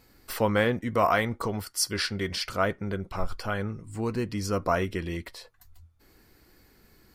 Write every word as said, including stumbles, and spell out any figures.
formellen Übereinkunft zwischen den streitenden Parteien wurde dieser beigelegt.